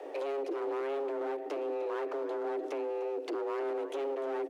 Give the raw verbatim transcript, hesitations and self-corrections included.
and Tom Ryan directing, Michael directing, Tom Ryan again directing.